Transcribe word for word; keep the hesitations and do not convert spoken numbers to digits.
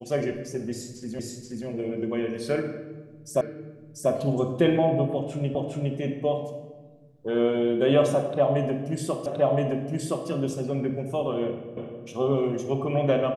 pour ça que j'ai pris cette décision, décision de, de voyager seul. Ça, ça t'ouvre tellement d'opportunités de portes. Euh, D'ailleurs, ça te permet de plus sortir, permet de plus sortir de sa zone de confort. Euh, je, re, je recommande à